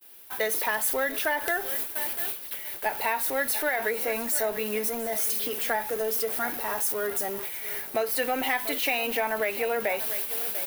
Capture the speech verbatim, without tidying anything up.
this password tracker. Got passwords for everything, so I'll be using this to keep track of those different passwords, and most of them have to change on a regular basis.